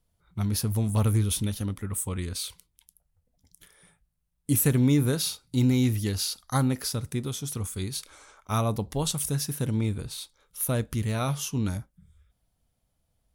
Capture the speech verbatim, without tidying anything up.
να μην σε βομβαρδίζω συνέχεια με πληροφορίες. Οι θερμίδες είναι ίδιες ανεξαρτήτως της τροφής, αλλά το πώς αυτές οι θερμίδες θα επηρεάσουν